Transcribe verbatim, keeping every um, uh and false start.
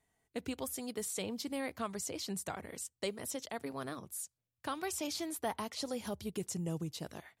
If people send you the same generic conversation starters, they message everyone else. Conversations that actually help you get to know each other.